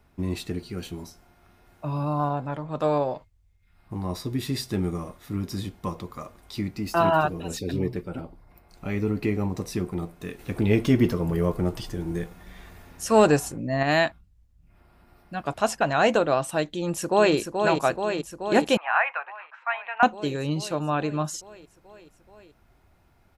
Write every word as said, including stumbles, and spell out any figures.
面してる気がします。ああ、なるほど。あの遊びシステムがフルーツジッパーとかキューティーストリートああ、とかを出し確かに。始めてからアイドル系がまた強くなって逆に エーケービー とかも弱くなってきてるんで、そうですね。なんか確かにアイドルは最近すごい、なんかやけにアイドルたくさんいるなっていう印象もあります。